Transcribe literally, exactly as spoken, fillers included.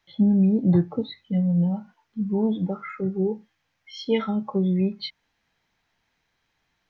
Filimi de Koskiana, Libuz, Barchovo, Sierakowicz.